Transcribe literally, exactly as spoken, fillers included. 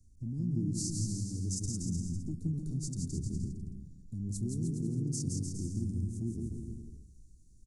Among whose had by this time become accustomed to him, and was willing to let himself be handled freely.